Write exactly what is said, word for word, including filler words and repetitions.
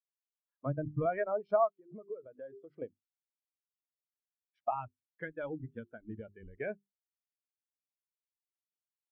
Wenn du den Florian anschaut, geht's mir gut, weil der ist so schlimm. Spaß. Könnte ja umgekehrt sein, liebe Adele, gell?